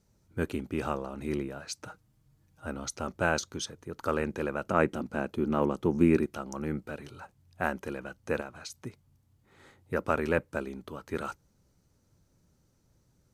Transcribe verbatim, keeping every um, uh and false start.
Mökin pihalla on hiljaista. Ainoastaan pääskyset, jotka lentelevät aitan päätyyn naulatun viiritangon ympärillä, ääntelevät terävästi. Ja pari leppälintua tirahtaa.